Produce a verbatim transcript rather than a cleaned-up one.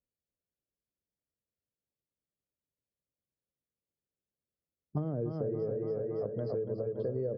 हाँ, सही है, आपने सही बोला। चलिए